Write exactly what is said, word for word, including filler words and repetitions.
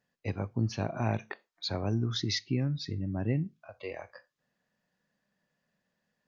Ebakuntza hark zabaldu zizkion zinemaren ateak.